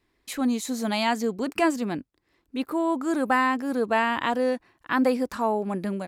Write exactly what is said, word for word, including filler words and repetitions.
श'नि सुजुनाया जोबोद गाज्रिमोन। बेखौ गोरोबा गोरोबा आरो आन्दायहोथाव मोनदोंमोन।